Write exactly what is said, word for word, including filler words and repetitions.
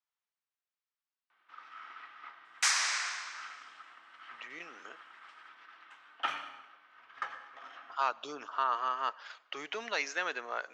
Düğün mü? Ha dün ha ha ha. Duydum da izlemedim.